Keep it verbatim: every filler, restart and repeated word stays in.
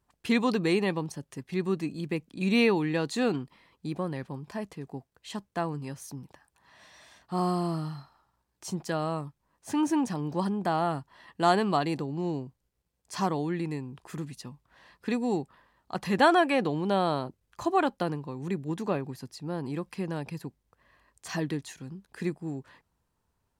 빌보드 메인 앨범 차트 빌보드 이백 일 위에 올려준 이번 앨범 타이틀곡 셧다운이었습니다. 아, 진짜 승승장구한다 라는 말이 너무 잘 어울리는 그룹이죠. 그리고 아, 대단하게 너무나 커버렸다는 걸 우리 모두가 알고 있었지만 이렇게나 계속 잘 될 줄은. 그리고